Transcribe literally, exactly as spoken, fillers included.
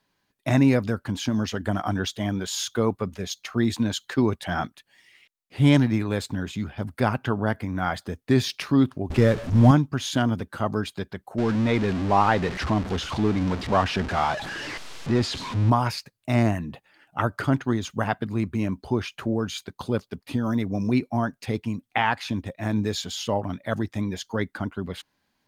any of their consumers are going to understand the scope of this treasonous coup attempt. Hannity listeners, you have got to recognize that this truth will get one percent of the coverage that the coordinated lie that Trump was colluding with Russia got. This must end. Our country is rapidly being pushed towards the cliff of tyranny when we aren't taking action to end this assault on everything this great country was